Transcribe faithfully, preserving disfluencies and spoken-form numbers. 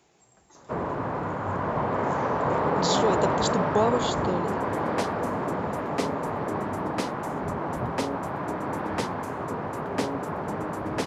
джой так ты что баба что ли